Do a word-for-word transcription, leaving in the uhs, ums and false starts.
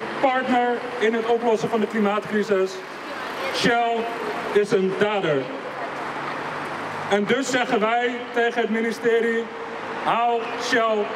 partner in het oplossen van de klimaatcrisis. Shell is een dader. En dus zeggen wij tegen het ministerie, haal Shell